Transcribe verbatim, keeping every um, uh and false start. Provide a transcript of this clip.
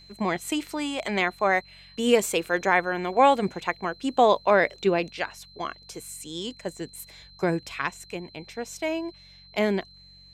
more safely and therefore be a safer driver in the world and protect more people? Or do I just want to see because it's grotesque and interesting? And